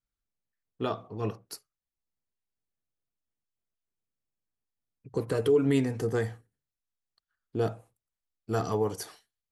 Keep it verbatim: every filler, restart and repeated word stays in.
لا غلط. كنت هتقول مين انت طيب؟ لا. لا برضه.